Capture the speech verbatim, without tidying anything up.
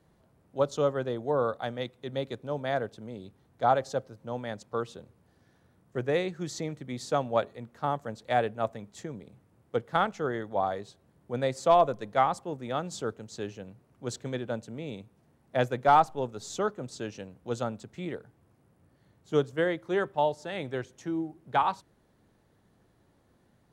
whatsoever they were, I make, it maketh no matter to me. God accepteth no man's person. For they who seemed to be somewhat in conference added nothing to me. But contrariwise, when they saw that the gospel of the uncircumcision was committed unto me, as the gospel of the circumcision was unto Peter. So it's very clear, Paul's saying there's two gospels.